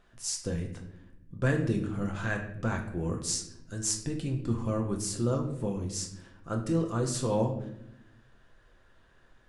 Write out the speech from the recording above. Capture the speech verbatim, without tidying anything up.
state, bending her head backwards and speaking to her with slow voice until I saw